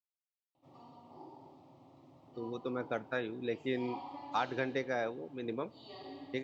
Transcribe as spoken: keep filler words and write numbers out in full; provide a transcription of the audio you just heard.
तो वो तो मैं करता ही हूँ, लेकिन आठ घंटे का है वो मिनिमम। ठीक